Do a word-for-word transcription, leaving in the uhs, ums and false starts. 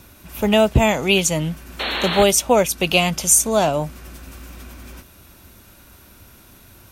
For no apparent reason, the boy's horse began to slow.